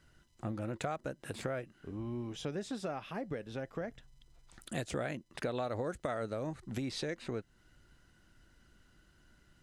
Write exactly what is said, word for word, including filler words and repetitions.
I'm going to top it. That's right. Ooh, so this is a hybrid. Is that correct? That's right. It's got a lot of horsepower, though. V six with